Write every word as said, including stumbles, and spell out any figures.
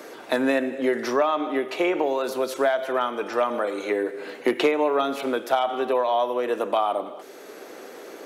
And then your drum, your cable is what's wrapped around the drum right here. Your cable runs from the top of the door all the way to the bottom.